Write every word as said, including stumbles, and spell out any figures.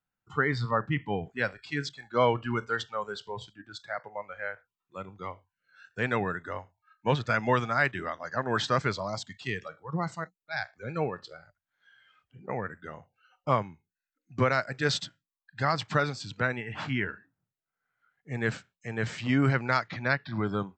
praise of our people. Yeah, the kids can go do what they know they're supposed to do. Just tap them on the head, let them go. They know where to go. Most of the time, more than I do. I'm like, I don't know where stuff is. I'll ask a kid, like, where do I find that? They know where it's at. They know where to go. Um, but I, I just, God's presence has been here. And if and if you have not connected with him,